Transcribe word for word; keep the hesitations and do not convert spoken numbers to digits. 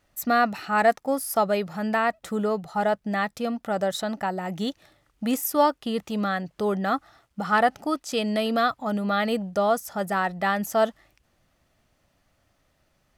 यसमा भारतको सबैभन्दा ठुलो भरतनाट्यम प्रदर्शनका लागि विश्व कीर्तिमान तोड्न भारतको चेन्नईमा अनुमानित दस हजार डान्सर